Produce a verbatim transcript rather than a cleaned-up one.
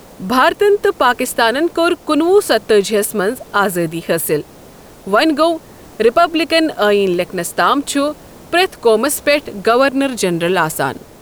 بھارتن تہٕ پٲکِستانن کوٚر کُنہٕ وُہ ستتأجی ہَس منٛز آزٲدی حٲصِل۔ وۄں گوٚو، ریپبلکن ٲییٖن لیکھنَس تام چھُ پرٛٮ۪تھ قومَس پٮ۪ٹھ گورنر جنرل آسان۔